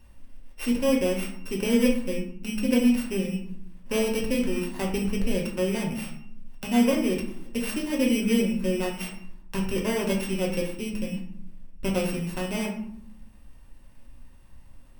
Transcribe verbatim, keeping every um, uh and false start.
Before this, to go with them into the next room, where the tables had been prepared for lunch, and I wondered if she had any room for lunch after all that she had just eaten, but I soon found out.